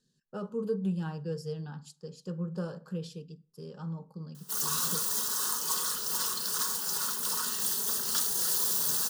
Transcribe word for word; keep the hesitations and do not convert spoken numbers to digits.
Burada dünyaya gözlerini açtı. İşte burada kreşe gitti, anaokuluna gitti.